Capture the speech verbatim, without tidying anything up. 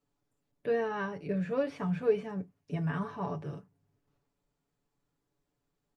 对啊，有时候享受一下也蛮好的。